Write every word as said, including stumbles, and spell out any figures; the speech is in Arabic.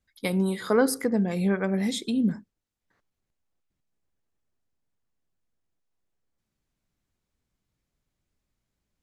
يعني خلاص كده، ما هي ما ملهاش قيمة.